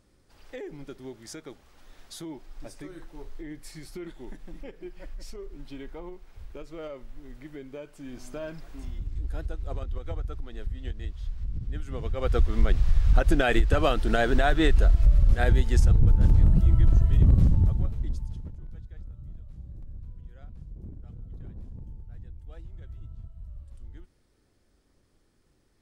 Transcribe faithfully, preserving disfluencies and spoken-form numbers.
Eh, mutatuvuga isaka. So, historical. I think it's historical. So, in Chirekaho, that's why I've given that stand. Kanta abantu bakaba takumanya vinyo nenshi. Nebuzuma bakaba takumanya. Hati na leta abantu nabe nabeta nabegesa mu batandike kinge mushubiri. Akwa iki kipacho kachikachi tabida kugira namukujanye. Naje twahinga bingi. Tunge